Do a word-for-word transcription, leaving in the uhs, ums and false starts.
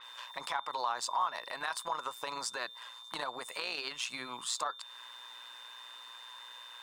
and capitalize on it. And that's one of the things that, you know, with age, you start